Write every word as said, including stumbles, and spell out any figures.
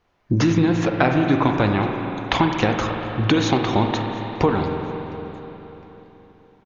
dix-neuf avenue de Campagnan, trente-quatre, deux cent trente, Paulhan